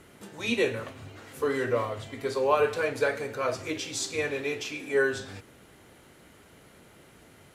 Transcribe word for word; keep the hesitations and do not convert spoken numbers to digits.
weed in them for your dogs, because a lot of times that can cause itchy skin and itchy ears.